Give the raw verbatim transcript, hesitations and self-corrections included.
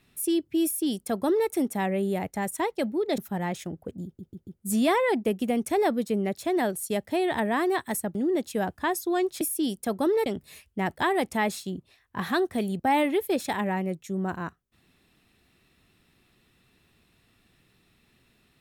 C P C ta gwamnatin tarayya ta sake buɗe farashin kuɗi. Ziyarar da gidan talabijin na Channels ya kai a ranar Asabar nuna cewa kasuwancin C ta gwamnatin na ƙara tashi a hankali bayan rufe shi a ranar Juma'a.